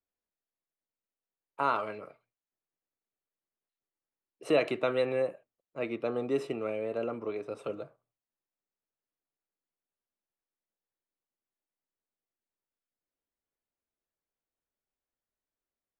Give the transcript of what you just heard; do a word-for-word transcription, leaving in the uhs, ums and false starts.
Ah, bueno. Sí, aquí también, eh, aquí también diecinueve era la hamburguesa sola.